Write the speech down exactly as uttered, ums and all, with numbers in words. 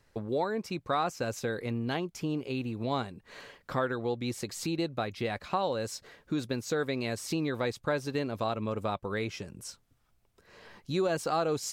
a warranty processor in nineteen eighty-one. Carter will be succeeded by Jack Hollis, who's been serving as Senior Vice President of Automotive Operations. U S Auto